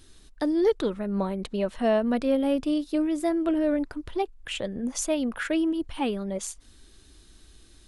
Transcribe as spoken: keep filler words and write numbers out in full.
A little remind me of her, my dear lady. You resemble her in complexion, the same creamy paleness.